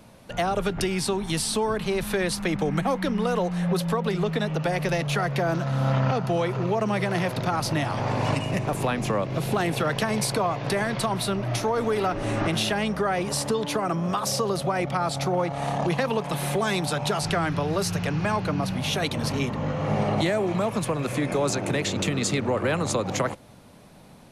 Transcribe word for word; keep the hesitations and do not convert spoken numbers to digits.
Out of a diesel, you saw it here first, people. Malcolm Little was probably looking at the back of that truck going, oh boy, what am I going to have to pass now? A flamethrower. A flamethrower. Kane Scott, Darren Thompson, Troy Wheeler and Shane Gray still trying to muscle his way past Troy. We have a look, the flames are just going ballistic and Malcolm must be shaking his head. Yeah, well, Malcolm's one of the few guys that can actually turn his head right round inside the truck.